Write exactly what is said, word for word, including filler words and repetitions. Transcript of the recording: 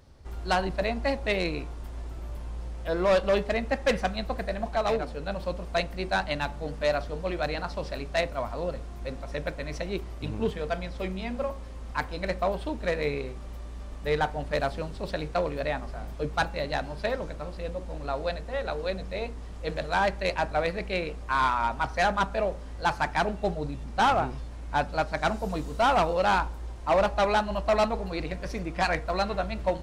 las diferentes este, los, los diferentes pensamientos que tenemos cada uno. La generación de nosotros está inscrita en la Confederación Bolivariana Socialista de Trabajadores. Ventacer pertenece allí. Uh-huh. Incluso yo también soy miembro aquí en el estado Sucre de, de la Confederación Socialista Bolivariana. O sea, soy parte de allá. No sé lo que está sucediendo con la U N T. La U N T, en verdad, este, a través de que a Marcela Máspero la sacaron como diputada. Uh-huh. a, la sacaron como diputada. Ahora, ahora está hablando, no está hablando como dirigente sindical, está hablando también con